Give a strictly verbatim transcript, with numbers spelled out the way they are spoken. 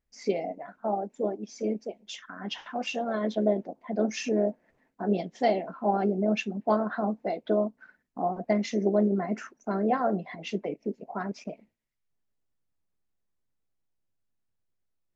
血，然后做一些检查、超声啊之类的，它都是啊、呃、免费，然后也没有什么挂号费，都呃，但是如果你买处方药，你还是得自己花钱。